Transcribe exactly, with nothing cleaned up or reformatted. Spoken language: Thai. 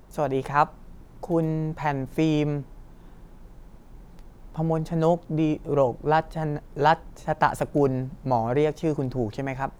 สวัสดีครับคุณแผ่นฟิล์มพมลชนกดีโรกรัชรัชตะสกุลหมอเรียกชื่อคุณถูกใช่ไหมครับ